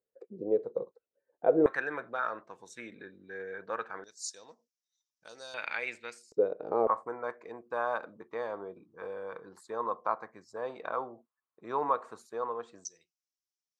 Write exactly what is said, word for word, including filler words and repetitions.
دنيتك اكتر. قبل ما اكلمك بقى عن تفاصيل اداره عمليات الصيانه، انا عايز بس اعرف منك انت بتعمل الصيانه بتاعتك ازاي، او يومك في الصيانه ماشي ازاي؟